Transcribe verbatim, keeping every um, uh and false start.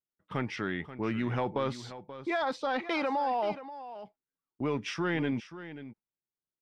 country. country. Will you help Will us? You help us? Yes, I yes, hate them all. I hate them all. We'll train and train and